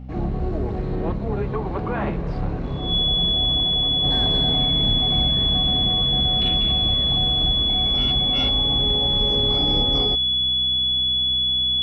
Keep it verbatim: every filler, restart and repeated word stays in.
Откуда это увлекается?